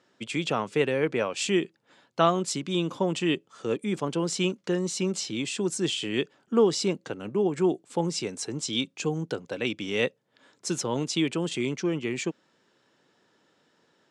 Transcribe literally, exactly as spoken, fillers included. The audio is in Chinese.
局长费雷尔表示，当疾病控制和预防中心更新其数字时，落线可能落入风险层级中等的类别。自从七月中旬住院人数